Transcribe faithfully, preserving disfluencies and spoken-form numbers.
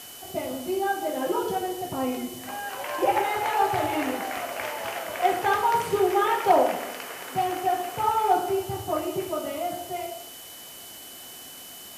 perdidas de la lucha en este país. Y en eso lo tenemos. Estamos sumando desde todos los tintes políticos de este